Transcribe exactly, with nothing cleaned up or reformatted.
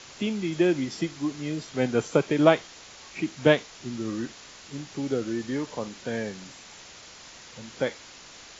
team leader received good news when the satellite tripped back in the, into the radio contents. Contact